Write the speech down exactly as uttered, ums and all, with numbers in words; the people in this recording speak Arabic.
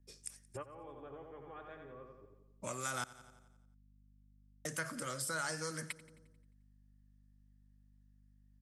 لا والله هو في مجموعة تانية أصلا. والله لا. انت كنت الاستاذ عايز اقول لك.